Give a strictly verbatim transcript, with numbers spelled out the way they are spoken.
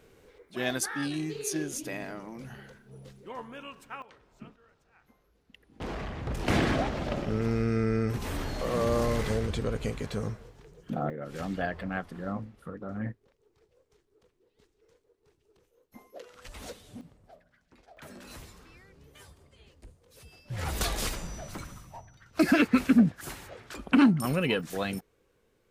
Janus Beads is down. Your middle tower is under attack. Mm, oh, damn it, too bad I can't get to him. No, I gotta go. I'm back and I have to go for a die. I'm gonna get blanked.